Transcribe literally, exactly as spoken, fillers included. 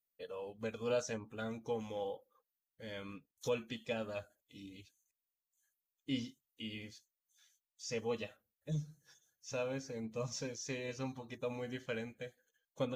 pero verduras en plan como um, col picada y, y, y cebolla, ¿sabes? Entonces sí, es un poquito muy diferente. Cuando